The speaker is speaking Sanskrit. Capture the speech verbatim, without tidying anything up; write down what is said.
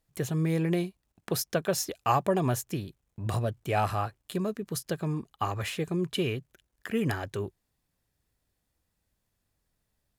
साहित्यसम्मेलने पुस्तकस्य आपणमस्ति भवत्याः किमपि पुस्तकम् आवश्यकं चेत् क्रीणातु।